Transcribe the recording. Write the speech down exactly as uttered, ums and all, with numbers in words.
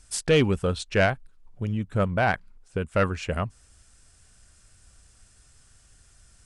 "Stay with us, Jack, when you come back," said Feversham.